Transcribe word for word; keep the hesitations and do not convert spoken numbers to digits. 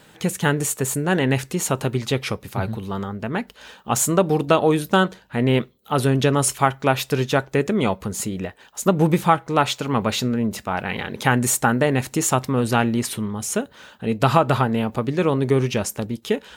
Herkes kendi sitesinden N F T satabilecek Shopify Hı-hı. kullanan demek. Aslında burada o yüzden hani az önce nasıl farklılaştıracak dedim ya OpenSea ile. Aslında bu bir farklılaştırma başından itibaren, yani kendi sitende N F T satma özelliği sunması. Hani daha daha ne yapabilir onu göreceğiz tabii ki.